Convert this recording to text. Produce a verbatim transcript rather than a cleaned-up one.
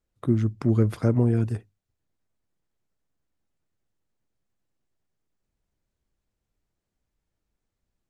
que je pourrais vraiment y aller.